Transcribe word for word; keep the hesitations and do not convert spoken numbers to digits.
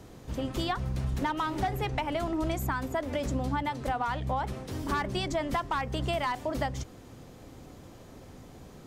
किया। नामांकन से पहले उन्होंने सांसद बृजमोहन अग्रवाल और भारतीय जनता पार्टी के रायपुर दक्षिण